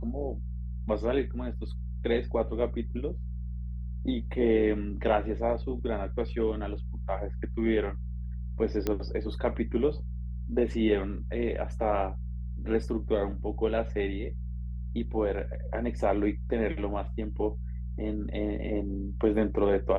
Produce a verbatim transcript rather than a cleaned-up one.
como, vas a salir como en estos tres, cuatro capítulos y que mm, gracias a su gran actuación, a los puntajes que tuvieron, pues esos, esos capítulos decidieron eh, hasta reestructurar un poco la serie y poder anexarlo y tenerlo más tiempo en, en- en, pues dentro de toda